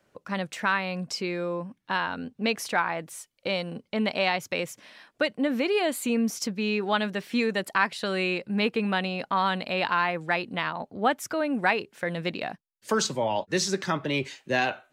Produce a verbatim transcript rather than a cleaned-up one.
kind of trying to um, make strides in, in the A I space. But NVIDIA seems to be one of the few that's actually making money on A I right now. What's going right for NVIDIA? First of all, this is a company that